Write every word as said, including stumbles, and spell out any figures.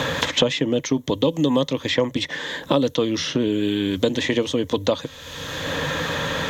W czasie meczu podobno ma trochę siąpić, ale to już yy, będę siedział sobie pod dachem.